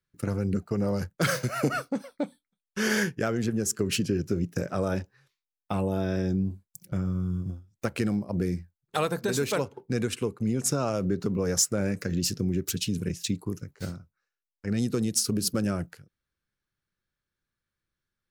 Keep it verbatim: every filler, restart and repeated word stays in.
Praven dokonale. Já vím, že mě zkoušíte, že to víte, ale, ale uh, tak jenom, aby ale tak to nedošlo, nedošlo k mýlce a aby to bylo jasné, každý si to může přečíst v rejstříku, tak, uh, tak není to nic, co bychom nějak